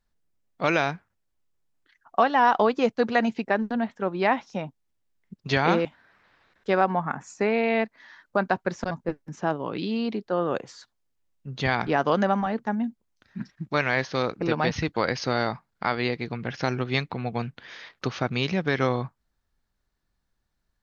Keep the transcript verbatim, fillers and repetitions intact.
Hola, Hola, oye, estoy planificando nuestro viaje. ¿ya? Eh, ¿Qué vamos a hacer? ¿Cuántas personas he pensado ir y todo eso? ¿Y Ya. a dónde vamos a ir también? Bueno, eso Es lo más depende, sí, importante. pues eso eh, habría que conversarlo bien como con tu familia, pero